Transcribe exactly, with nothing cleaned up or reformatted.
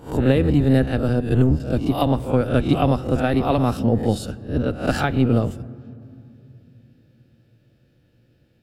problemen die we net hebben benoemd, dat, die allemaal voor, dat, die allemaal, dat wij die allemaal gaan oplossen. Dat, dat ga ik niet beloven.